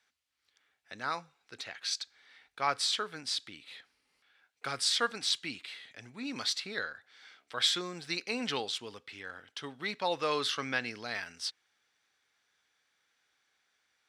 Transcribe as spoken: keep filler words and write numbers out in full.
And now the text. God's servants speak. God's servants speak, and we must hear, for soon the angels will appear to reap all those from many lands.